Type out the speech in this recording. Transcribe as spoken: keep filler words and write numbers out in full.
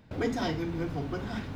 ไม่จ่ายเงินเดือนผมก็ได้